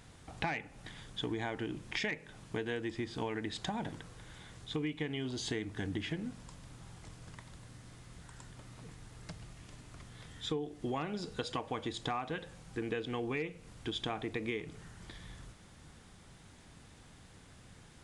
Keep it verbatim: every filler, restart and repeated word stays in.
time. So we have to check whether this is already started. So we can use the same condition. So once a stopwatch is started, then there's no way to start it again.